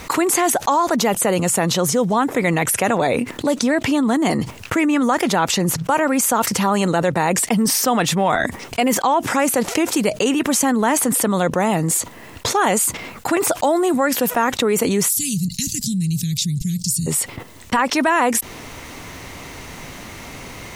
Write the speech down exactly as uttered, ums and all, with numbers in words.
Quince has all the jet-setting essentials you'll want for your next getaway, like European linen, premium luggage options, buttery soft Italian leather bags, and so much more. And is all priced at fifty to eighty percent less than similar brands. Plus, Quince only works with factories that use safe and ethical manufacturing practices. Pack your bags